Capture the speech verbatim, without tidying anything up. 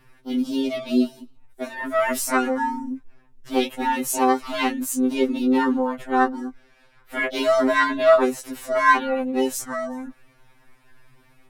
In heed of me, the reverse alone. Take thyself hence, and give me no more trouble, for ill thou knowest to flatter in this hollow.